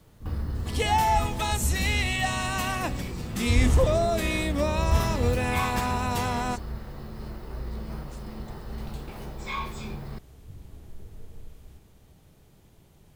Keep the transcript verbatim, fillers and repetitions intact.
Que eu vazia e vou embora.